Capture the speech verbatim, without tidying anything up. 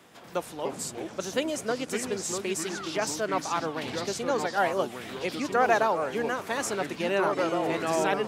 the floats, but the thing is, Nuggets has been spacing just enough out of range, because he knows, like, all right, look, if you throw that out, you're not fast enough to get in on it, and decided